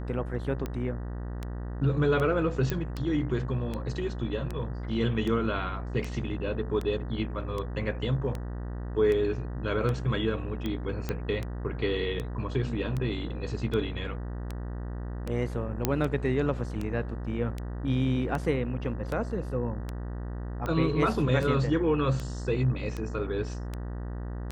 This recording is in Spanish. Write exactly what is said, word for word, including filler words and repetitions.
Te lo ofreció tu tío. La, la verdad me lo ofreció mi tío y pues como estoy estudiando y él me dio la flexibilidad de poder ir cuando tenga tiempo, pues la verdad es que me ayuda mucho y pues acepté porque como soy estudiante y necesito dinero. Eso, lo bueno que te dio la facilidad tu tío. ¿Y hace mucho empezaste o...? Um, más o menos, reciente? Llevo unos seis meses tal vez.